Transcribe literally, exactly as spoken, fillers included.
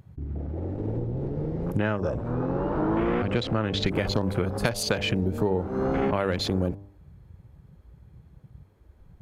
Now then, I just managed to get onto a test session before iRacing went